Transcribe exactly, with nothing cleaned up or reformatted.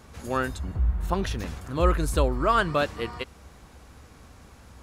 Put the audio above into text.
weren't functioning. The motor can still run, but it, it